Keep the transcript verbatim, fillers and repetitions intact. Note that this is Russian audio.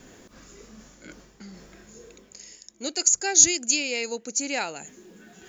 ну так скажи где я его потеряла